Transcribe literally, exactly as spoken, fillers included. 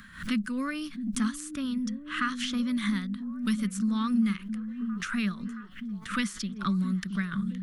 The gory, dust-stained, half-shaven head, with its long neck, trailed, twisting along the ground.